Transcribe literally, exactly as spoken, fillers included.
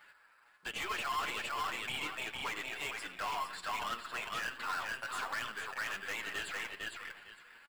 The Jewish audience immediately equated pigs and dogs to the unclean Gentiles that surrounded and invaded Israel.